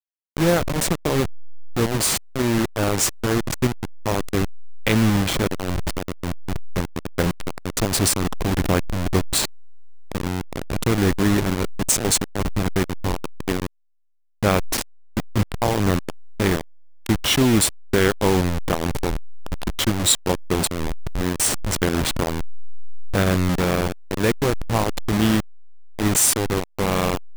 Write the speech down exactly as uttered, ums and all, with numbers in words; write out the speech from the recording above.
Yeah, I also thought there was two as very distinctive part of any Shadowrun it's also sort of codified in the books. So I totally agree, and it's also part of my favorite part of the game that empowerment of the player to choose their own downfall, to choose what goes wrong is, is very strong. And uh, the legwork part for me is sort of uh,